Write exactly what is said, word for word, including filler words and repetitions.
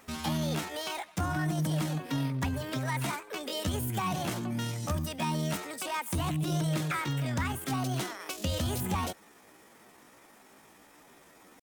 Эй, мир полный день, подними глаза, бери скорей. У тебя есть ключи от всех дверей, открывай скорей, бери скорей.